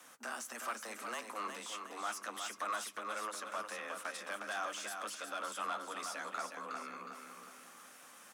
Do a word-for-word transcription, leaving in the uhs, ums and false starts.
Da, asta e foarte greu, n-ai cum, deci cu mască și pe nas și pe gură nu se poate face treaba de-aia. Au și spus că doar în zona gurii se ia în calcul un